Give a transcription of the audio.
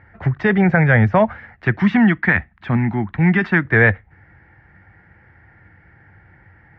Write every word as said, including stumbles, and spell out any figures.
국제빙상장에서 제구십육 회 전국 동계체육대회